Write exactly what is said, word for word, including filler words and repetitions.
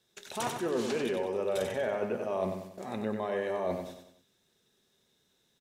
popular video that I had um, under my uh,